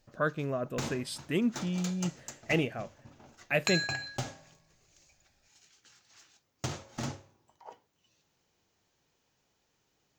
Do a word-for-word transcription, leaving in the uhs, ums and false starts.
parking lot, they'll say stinky. Anyhow, I think